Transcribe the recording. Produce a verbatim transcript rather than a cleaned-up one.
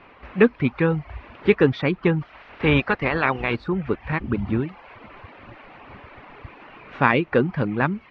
Đất thì trơn, chỉ cần sải chân thì có thể lao ngay xuống vực thác bên dưới. Phải cẩn thận lắm